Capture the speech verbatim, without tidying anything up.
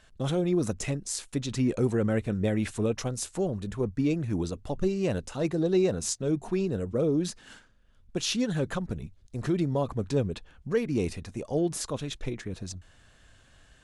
Not only was the tense, fidgety, over-American Mary Fuller transformed into a being who was a poppy and a tiger lily and a snow queen and a rose, but she and her company, including Mark McDermott, radiated the old Scottish patriotism.